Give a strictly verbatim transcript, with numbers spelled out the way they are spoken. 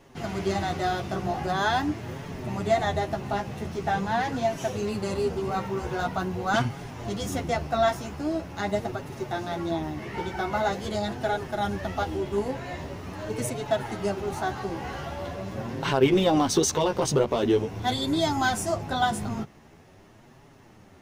Kemudian ada termogan, kemudian ada tempat cuci tangan yang terdiri dari dua puluh delapan buah. Jadi setiap kelas itu ada tempat cuci tangannya. Jadi ditambah lagi dengan keran-keran tempat wudhu, itu sekitar tiga puluh satu. Hari ini yang masuk sekolah kelas berapa aja, Bu? Hari ini yang masuk kelas empat.